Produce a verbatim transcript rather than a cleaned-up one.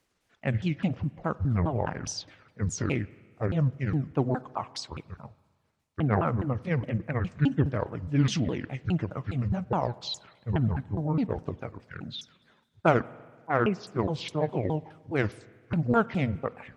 And he can compartmentalize and say, I am in the workbox right now. And now I'm in him, and, and I think about, like, visually, I think about him in that box, and I'm not going to worry about the other things. But I still struggle with, I'm working, but